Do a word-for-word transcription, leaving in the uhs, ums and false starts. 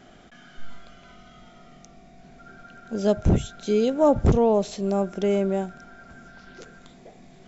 запусти вопросы на время